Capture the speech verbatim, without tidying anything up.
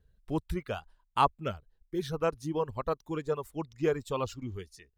পত্রিকা, আপনার পেশাদার জীবন হঠাৎ করে যেন ফোর্থ গিয়ারে চলা শুরু হয়েছে